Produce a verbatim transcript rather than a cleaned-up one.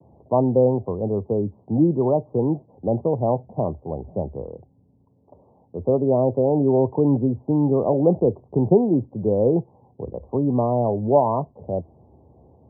funding for Interfaith's New Directions Mental Health Counseling Center. The thirtieth annual Quincy Senior Olympics continues today with a three-mile walk at